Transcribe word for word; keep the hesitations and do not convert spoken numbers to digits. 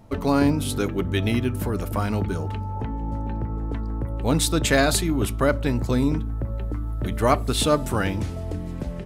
hook lines that would be needed for the final build. Once the chassis was prepped and cleaned, we dropped the subframe